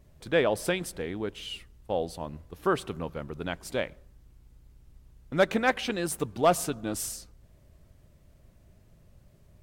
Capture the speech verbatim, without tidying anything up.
today, All Saints' Day, which falls on the first of November, the next day. And that connection is the blessedness